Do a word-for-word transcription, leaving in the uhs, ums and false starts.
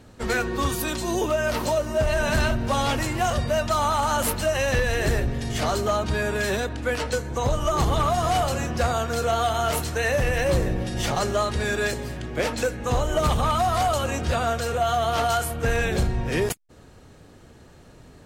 वे तुसी बूहे खोले पानिया दे वास्ते, शाला मेरे पिंड तो लाहौर जान रास्ते, शाला मेरे पिंड तो लाहौर जान रास्ते।